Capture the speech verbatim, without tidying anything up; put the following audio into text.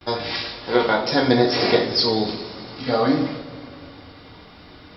I've got about ten minutes to get this all going.